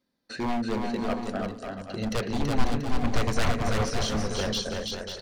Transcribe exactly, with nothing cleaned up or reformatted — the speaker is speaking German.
fühlen wir mit den Opfern, den Hinterbliebenen und der gesamten russischen Gesellschaft.